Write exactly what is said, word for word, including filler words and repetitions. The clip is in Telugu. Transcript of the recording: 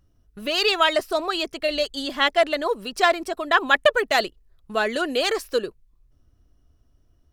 వేరేవాళ్ళ సొమ్ము ఎత్తుకెళ్లే ఈ హ్యాకర్లను విచారించకుండా మట్టుపెట్టాలి. వాళ్ళు నేరస్తులు.